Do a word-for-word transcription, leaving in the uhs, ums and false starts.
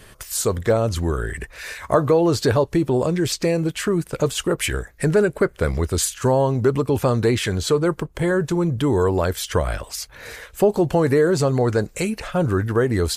of God's Word. Our goal is to help people understand the truth of Scripture and then equip them with a strong biblical foundation so they're prepared to endure life's trials. Focal Point airs on more than eight hundred radio stations